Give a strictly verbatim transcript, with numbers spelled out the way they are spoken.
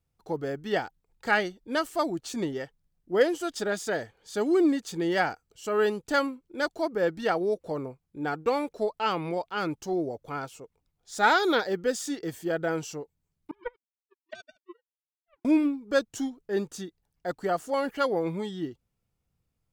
kɔ baabi a kae na fa wo kyiniiɛ. Wei nso kyerɛ sɛ sɛ wonni kyiniiɛ a sɔre ntɛm na kɔ baabi a wokɔ no na dɔnko ammɔ anto wɔ kwan so. Saa na ebesi efiada nso. Hum betu enti akuafoɔ nhwɛ wɔn ho yie.